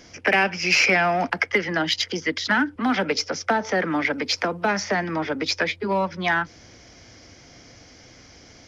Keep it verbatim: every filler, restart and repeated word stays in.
sprawdzi się aktywność fizyczna. Może być to spacer, może być to basen, może być to siłownia.